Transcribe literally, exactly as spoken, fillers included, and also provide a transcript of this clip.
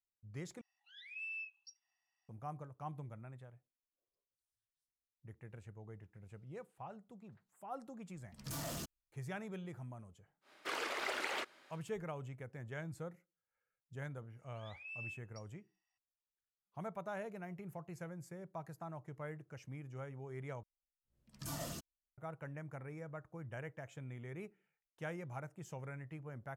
دیش کے تم کام کر لو, کام تم کرنا نہیں چاہ رہے, ڈکٹیٹرشپ ہو گئی ڈکٹیٹرشپ, یہ فالتو کی فالتو کی چیزیں ہیں. کھسیانی بلی کھمبا نوچے. ابھیشیک راؤ جی کہتے ہیں جے ہند سر, جے ہند ابھیشیک راؤ جی. ہمیں پتا ہے کہ نائنٹین فورٹی سیون سے پاکستان آکوپائڈ کشمیر جو ہے وہ ایریا سرکار کنڈیم کر رہی ہے بٹ کوئی ڈائریکٹ ایکشن نہیں لے رہی. کیا یہ بھارت کی سوورینٹی کو امپیکٹ